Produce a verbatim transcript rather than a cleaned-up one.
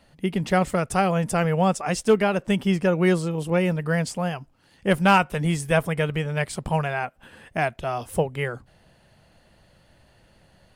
he can challenge for that title anytime he wants. I still got to think he's got to weasel his way in the Grand Slam. If not, then he's definitely got to be the next opponent at, at uh, Full Gear.